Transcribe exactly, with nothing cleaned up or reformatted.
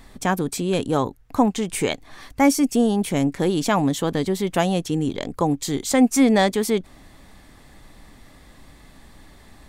家族企业有控制权，但是经营权可以像我们说的，就是专业经理人共治，甚至呢就是